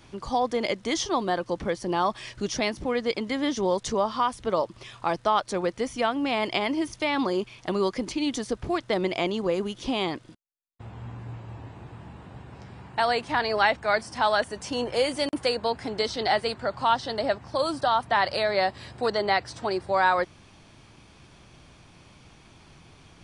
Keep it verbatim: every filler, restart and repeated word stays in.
and called in additional medical personnel who transported the individual to a hospital. Our thoughts are with this young man and his family, and we will continue to support them in any way we can. L A County lifeguards tell us the teen is in stable condition. As a precaution, they have closed off that area for the next twenty-four hours.